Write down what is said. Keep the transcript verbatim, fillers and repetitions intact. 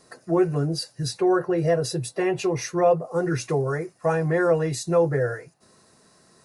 woodlands historically had a substantial shrub understory, primarily snowberry.